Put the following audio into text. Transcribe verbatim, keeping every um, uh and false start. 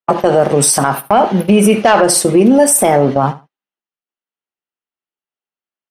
Porta de Russafa visitava sovint la selva.